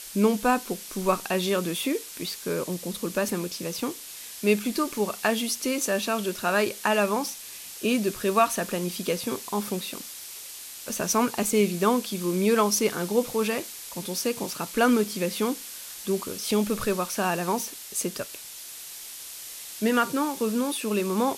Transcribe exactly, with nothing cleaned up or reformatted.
non pas pour pouvoir agir dessus, puisqu'on ne contrôle pas sa motivation, mais plutôt pour ajuster sa charge de travail à l'avance et de prévoir sa planification en fonction. Ça semble assez évident qu'il vaut mieux lancer un gros projet quand on sait qu'on sera plein de motivation, donc si on peut prévoir ça à l'avance, c'est top. Mais maintenant, revenons sur les moments